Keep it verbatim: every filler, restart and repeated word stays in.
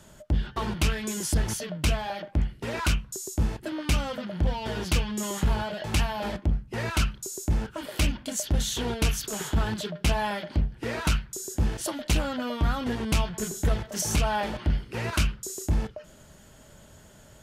I'm bringing sexy back. Yeah. The mother boys don't know how to act. Yeah. I think it's special what's behind your back. Yeah. So turn around and I'll pick up the slack. Yeah.